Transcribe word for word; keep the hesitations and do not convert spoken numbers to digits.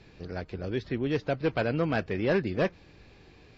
la que lo distribuye está preparando material didáctico.